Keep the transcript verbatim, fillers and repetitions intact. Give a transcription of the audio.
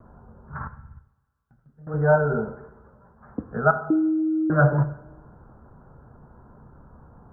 Tengo ya el, el